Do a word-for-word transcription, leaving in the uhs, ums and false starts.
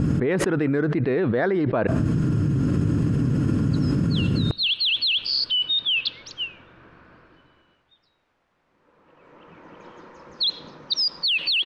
பேசுறதை நிறுத்திட்டு வேலையை பாரு.